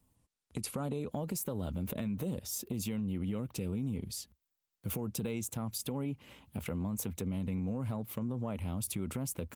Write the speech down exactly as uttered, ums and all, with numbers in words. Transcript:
It's Friday, August eleventh, and this is your New York Daily News. Before today's top story, after months of demanding more help from the White House to address the